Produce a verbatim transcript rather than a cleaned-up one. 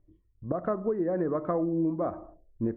bakagoye ya ne bakawumba ne